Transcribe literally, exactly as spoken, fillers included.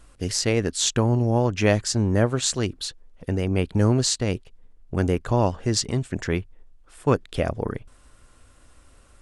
They say that Stonewall Jackson never sleeps, and they make no mistake when they call his infantry foot cavalry.